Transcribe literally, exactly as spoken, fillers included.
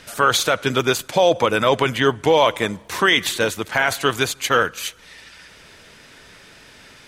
first stepped into this pulpit and opened your book and preached as the pastor of this church.